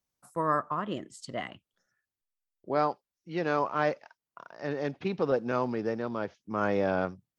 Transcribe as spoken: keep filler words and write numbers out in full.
for our audience today? Well, you know, I and, and people that know me, they know my my uh,